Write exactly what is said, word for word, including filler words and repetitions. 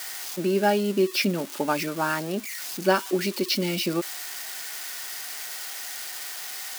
bývají většinou považováni za užitečné životy.